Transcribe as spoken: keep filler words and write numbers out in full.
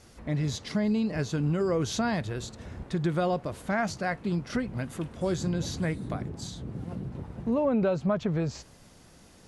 and his training as a neuroscientist to develop a fast-acting treatment for poisonous snake bites. Lewin does much of his